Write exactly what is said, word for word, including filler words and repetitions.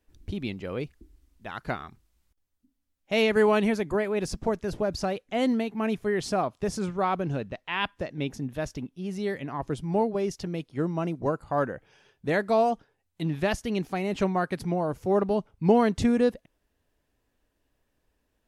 P B and Joey dot com. Hey everyone, here's a great way to support this website and make money for yourself. This is Robinhood, the app that makes investing easier and offers more ways to make your money work harder. Their goal? Investing in financial markets more affordable, more intuitive,